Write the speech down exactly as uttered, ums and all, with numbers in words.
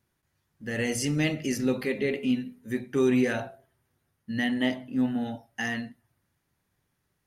The regiment is located in Victoria, Nanaimo and